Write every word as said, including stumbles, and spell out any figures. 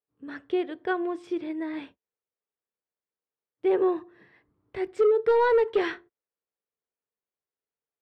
負けるかもしれない。でも、立ち向かわなきゃ。